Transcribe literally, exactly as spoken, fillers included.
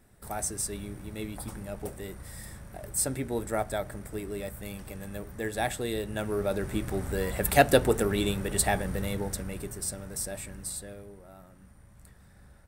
classes, so you, you may be keeping up with it. Uh, some people have dropped out completely, I think, and then there, there's actually a number of other people that have kept up with the reading but just haven't been able to make it to some of the sessions. So